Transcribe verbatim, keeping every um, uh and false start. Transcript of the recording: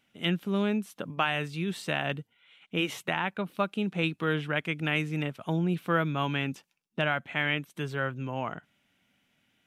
influenced by, as you said, a stack of fucking papers recognizing, if only for a moment, that our parents deserved more.